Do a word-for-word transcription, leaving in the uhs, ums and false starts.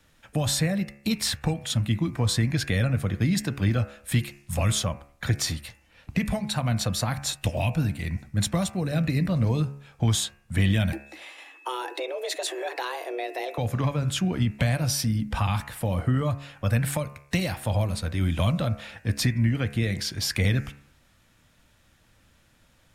hvor særligt et punkt, som gik ud på at sænke skatterne for de rigeste briter, fik voldsom kritik. Det punkt har man som sagt droppet igen, men spørgsmålet er, om det ændrer noget hos vælgerne. Og det er nu, vi skal høre dig, Mette Dalgaard, for du har været en tur i Battersea Park for at høre, hvordan folk der forholder sig, det er jo i London, til den nye regerings skatte